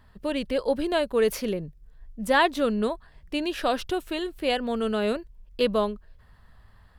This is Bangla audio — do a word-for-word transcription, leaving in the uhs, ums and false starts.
বিপরীতে অভিনয় করেছিলেন, যার জন্য তিনি ষষ্ঠ ফিল্মফেয়ার মনোনয়ন এবং